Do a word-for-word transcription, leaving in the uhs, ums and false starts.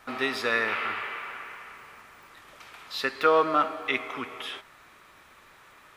Désert. Cet homme écoute.